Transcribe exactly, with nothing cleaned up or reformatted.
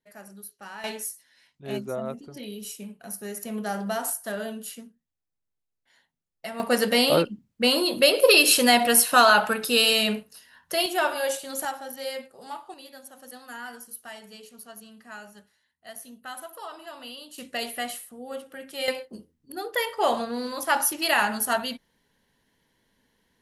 a casa dos pais. É, isso é muito Exato. triste. As coisas têm mudado bastante. É uma coisa bem, Ah, bem, bem triste, né, pra se falar, porque tem jovem hoje que não sabe fazer uma comida, não sabe fazer um nada, se os pais deixam sozinho em casa. É assim, passa fome realmente, pede fast food, porque não tem como, não, não sabe se virar, não sabe.